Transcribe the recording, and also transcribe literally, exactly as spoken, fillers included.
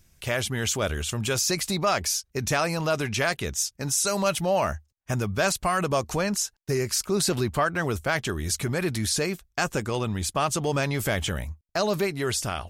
Cashmere sweaters from just sixty bucks, Italian leather jackets, and so much more. And the best part about Quince, they exclusively partner with factories committed to safe, ethical, and responsible manufacturing. Elevate your style